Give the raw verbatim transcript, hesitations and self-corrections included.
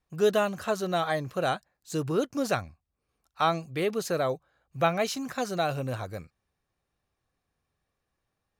गोदान खाजोना आयेनफोरा जोबोद मोजां! आं बे बोसोराव बाङाइसिन खाजोना होनो हागोन।